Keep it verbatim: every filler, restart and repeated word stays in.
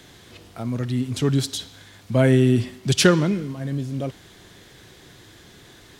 I'm already introduced by the chairman. My name is Ndal.